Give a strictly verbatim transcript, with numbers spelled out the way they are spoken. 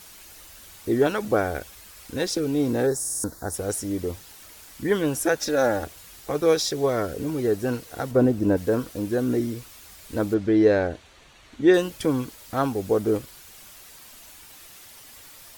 Ewia no ba na hye oni na asase yi do. Wi men sachira odo hyewa no mu yedzen aba na gina dam nzem yi na bebeya yentum ambobodo.